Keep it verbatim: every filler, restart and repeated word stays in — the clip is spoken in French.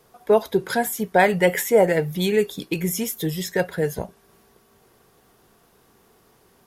Porte principale d'accès à la ville qui existe jusqu'à présent.